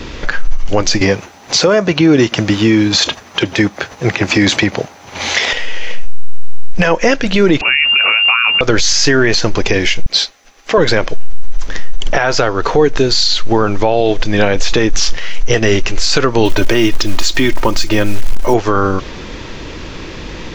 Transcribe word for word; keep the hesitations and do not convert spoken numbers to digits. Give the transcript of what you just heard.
once again. So ambiguity can be used to dupe and confuse people. Now, ambiguity can have other serious implications. For example, as I record this, we're involved in the United States in a considerable debate and dispute once again over